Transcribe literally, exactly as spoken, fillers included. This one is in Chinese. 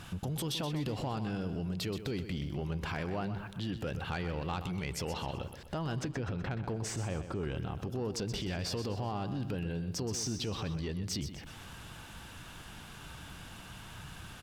工作效率的话呢，我们就对比我们台湾、日本还有拉丁美洲好了。当然这个很看公司还有个人啊，不过整体来说的话，日本人做事就很严谨。